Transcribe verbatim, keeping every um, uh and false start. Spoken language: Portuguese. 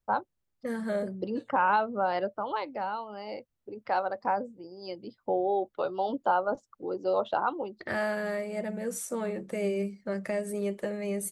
sabe? Aham. Brincava, era tão legal, né? Brincava na casinha, de roupa, montava as coisas, eu gostava muito. Ai, era meu sonho ter uma casinha também assim.